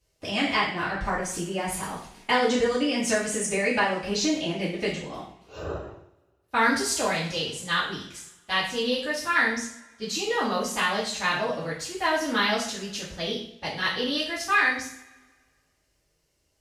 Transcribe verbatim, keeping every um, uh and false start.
and Aetna are part of C V S Health. Eligibility and services vary by location and individual. Farm to store in days, not weeks. That's eighty Acres Farms. Did you know most salads travel over two thousand miles to reach your plate, but not eighty Acres Farms?